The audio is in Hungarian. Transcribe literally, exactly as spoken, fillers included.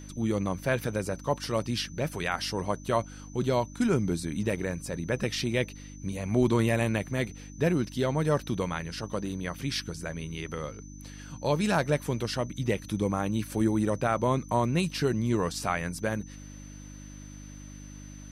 Az újonnan felfedezett kapcsolat is befolyásolhatja, hogy a különböző idegrendszeri betegségek milyen módon jelennek meg, derült ki a Magyar Tudományos Akadémia friss közleményéből. A világ legfontosabb idegtudományi folyóiratában, a Nature Neuroscience-ben